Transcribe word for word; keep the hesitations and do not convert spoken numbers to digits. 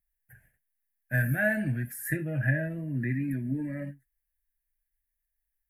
A man with silver hair leading a woman